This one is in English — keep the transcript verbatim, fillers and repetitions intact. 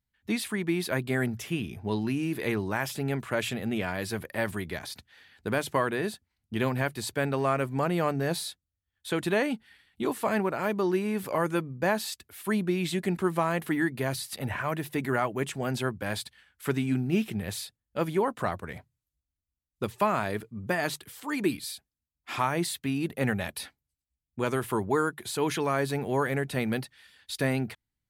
These freebies, I guarantee, will leave a lasting impression in the eyes of every guest. The best part is, you don't have to spend a lot of money on this. So today, you'll find what I believe are the best freebies you can provide for your guests and how to figure out which ones are best for the uniqueness of your property. The five best freebies. High-speed internet. Whether for work, socializing, or entertainment, staying